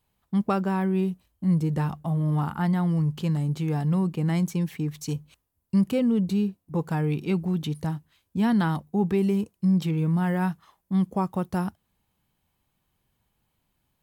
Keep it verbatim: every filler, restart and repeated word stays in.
mpaghara ndịda ọwụwa anyanwụ nke Naịjirịa n'oge nineteen fifty nke n'ụdị bụkarị egwu jita ya na obere njirimara ngwakọta